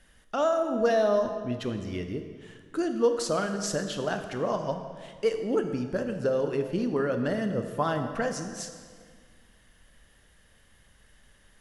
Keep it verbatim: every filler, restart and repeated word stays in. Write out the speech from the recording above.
"Oh, well," rejoined the idiot, "good looks aren't essential after all. It would be better, though, if he were a man of fine presence."